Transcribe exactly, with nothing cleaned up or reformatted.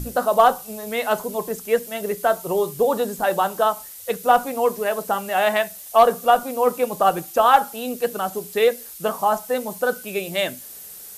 इंतखाबात में अस्कुर notice case में गुज़िश्ता रोज दो जज साहिबान का इख्तिलाफी नोट जो है वो सामने आया है और इख्तिलाफी नोट के मुताबिक चार तीन के तनासुब से दरखास्तें मुस्तरद की गई हैं।